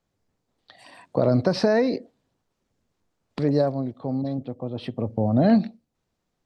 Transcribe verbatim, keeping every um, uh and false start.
quarantasei, vediamo il commento cosa ci propone.